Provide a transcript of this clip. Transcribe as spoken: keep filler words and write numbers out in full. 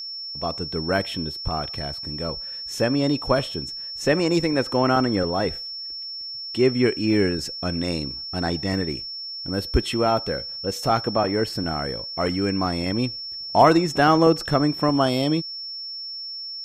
about the direction this podcast can go. Send me any questions. Send me anything that's going on in your life. Give your ears a name, an identity, and let's put you out there. Let's talk about your scenario. Are you in Miami? Are these downloads coming from Miami?